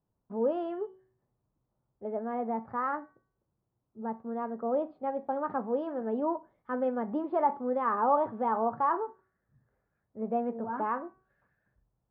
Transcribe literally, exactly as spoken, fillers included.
חבויים, ומה לדעתך? בתמונה המקורית, שני המספרים החבויים הם היו הממדים של התמונה, האורך והרוחב. זה די מתוחכם.